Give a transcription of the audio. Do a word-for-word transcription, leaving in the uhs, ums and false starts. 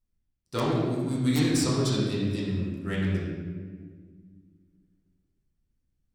Don't we, we get it so much in, in, ingrained in the